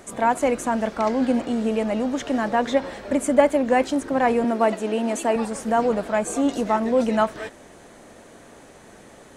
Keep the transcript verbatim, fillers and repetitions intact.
Александр Калугин и Елена Любушкина, а также председатель Гатчинского районного отделения Союза садоводов России Иван Логинов.